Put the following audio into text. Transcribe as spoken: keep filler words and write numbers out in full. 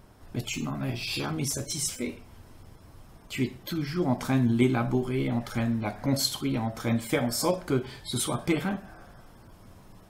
mais tu n'en es jamais satisfait. Tu es toujours en train de l'élaborer, en train de la construire, en train de faire en sorte que ce soit périn.